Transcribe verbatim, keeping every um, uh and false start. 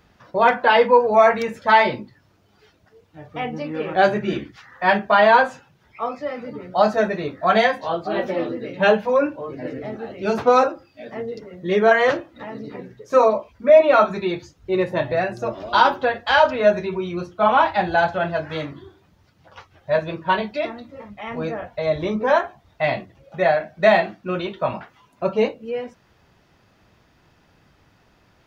What type of word is kind? Adjective. Adjective. And pious? Also adjective. Also adjective. Honest? Also adjective. Helpful? Also adjective. Useful? Adjective. Liberal? Adjective. So many adjectives in a sentence. So after every adjective we use comma, and last one has been has been connected and with a linker and. There, then no need comma. Okay? Yes.